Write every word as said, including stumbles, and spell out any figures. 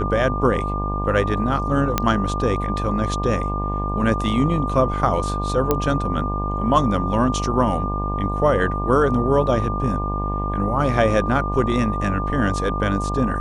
a bad break, but I did not learn of my mistake until next day, when at the Union Club house several gentlemen, among them Lawrence Jerome, inquired where in the world I had been, and why I had not put in an appearance at Bennett's dinner.